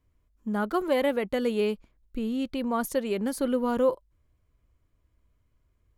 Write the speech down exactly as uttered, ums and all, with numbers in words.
நகம் வேற வெட்டலையே, B E D master என்ன சொல்லுவாரோ?